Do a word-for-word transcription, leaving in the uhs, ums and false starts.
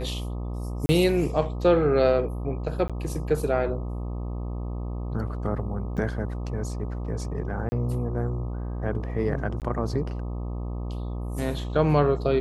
ماشي. مين أكتر آه، منتخب كسب كأس العالم؟ أكتر منتخب كسب كأس العالم، هل هي البرازيل؟ ماشي، كم مرة طيب؟